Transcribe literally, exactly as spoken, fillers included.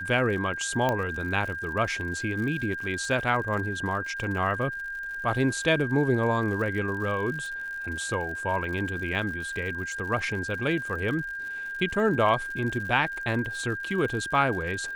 very much smaller than that of the Russians, he immediately set out on his march to Narva, but instead of moving along the regular roads, and so falling into the ambuscade which the Russians had laid for him, he turned off into back and circuitous byways